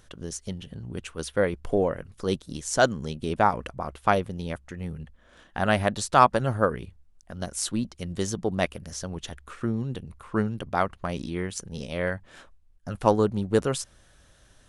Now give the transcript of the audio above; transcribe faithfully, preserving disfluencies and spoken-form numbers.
of this engine, which was very poor and flaky, suddenly gave out about five in the afternoon, and I had to stop in a hurry, and that sweet invisible mechanism which had crooned and crooned about my ears in the air and followed me whither